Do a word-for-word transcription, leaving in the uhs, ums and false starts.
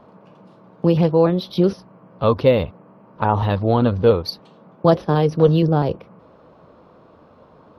We have orange juice. Okay. I'll have one of those. What size would you like?